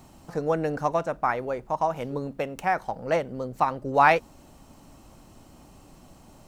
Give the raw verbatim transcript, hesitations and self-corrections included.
ถึงวันหนึ่งเขาก็จะไปเว้ยเพราะเขาเห็นมึงเป็นแค่ของเล่นมึงฟังกูไว้